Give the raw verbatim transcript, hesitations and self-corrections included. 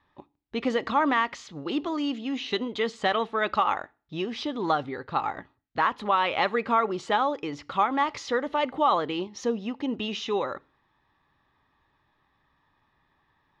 Because at CarMax, we believe you shouldn't just settle for a car. You should love your car. That's why every car we sell is CarMax certified quality, so you can be sure.